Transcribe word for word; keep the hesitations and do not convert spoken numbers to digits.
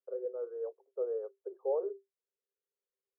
rellenas de un poquito de frijol,